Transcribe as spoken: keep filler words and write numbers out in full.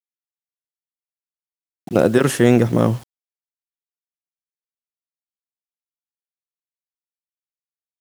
ما قدرش ينجح معاهم.